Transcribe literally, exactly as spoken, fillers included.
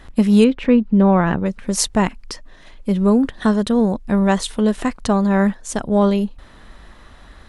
If you treat Nora with respect, it won't have at all a restful effect on her, said Wally.